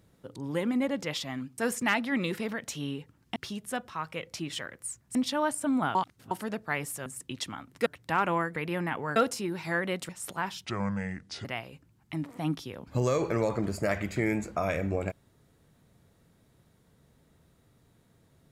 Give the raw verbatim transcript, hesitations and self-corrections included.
Limited edition. So snag your new favorite tee and Pizza Pocket t-shirts and show us some love all for the price of each month. Go to .org Radio Network. Go to heritage slash donate today. And thank you. Hello and welcome to Snacky Tunes. I am one